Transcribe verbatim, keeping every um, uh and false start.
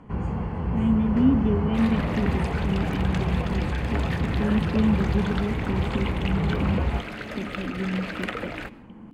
Finally, they went back to the car and the occupants seemed visible faces and the things that had been inflicted.